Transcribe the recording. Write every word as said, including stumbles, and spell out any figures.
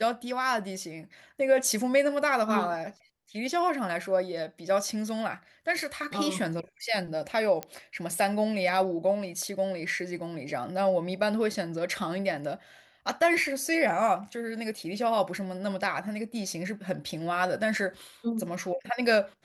较低洼的地形，那个起伏没那么大的话嗯呢，体力消耗上来说也比较轻松啦。但是它可以选嗯择路线的，它有什么三公里啊、五公里、七公里、十几公里这样。那我们一般都会选择长一点的啊。但是虽然啊，就是那个体力消耗不是那么那么大，它那个地形是很平洼的，但是怎嗯么说，它那个